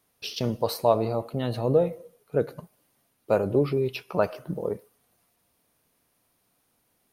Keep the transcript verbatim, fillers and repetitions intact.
З чим послав його князь Годой, крикнув, передужуючи клекіт бою: